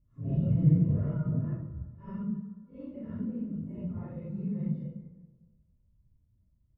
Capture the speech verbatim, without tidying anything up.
Hey, hey, yeah, well, I, I'm thinking I'm thinking of the same project you mentioned.